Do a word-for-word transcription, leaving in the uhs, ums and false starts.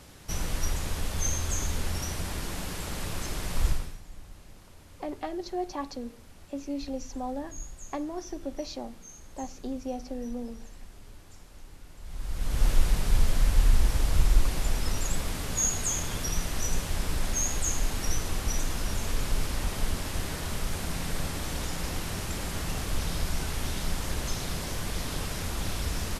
An amateur tattoo is usually smaller and more superficial, thus easier to remove.